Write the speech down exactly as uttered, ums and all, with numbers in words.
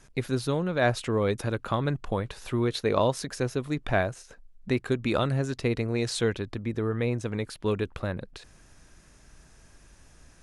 If the zone of asteroids had a common point through which they all successively passed, they could be unhesitatingly asserted to be the remains of an exploded planet.